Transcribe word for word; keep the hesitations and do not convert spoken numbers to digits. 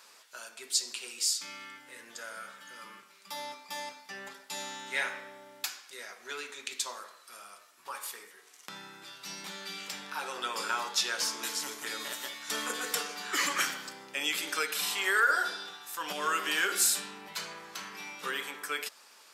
uh, Gibson case, and uh, um, yeah, yeah, really good guitar. Uh, my favorite. I don't know how Jess lives with him. And you can click here for more reviews, or you can click